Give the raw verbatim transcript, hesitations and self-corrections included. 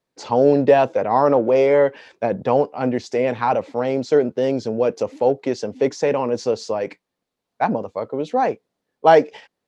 tone deaf, that aren't aware, that don't understand how to frame certain things and what to focus and fixate on. It's just like, that motherfucker was right. Like,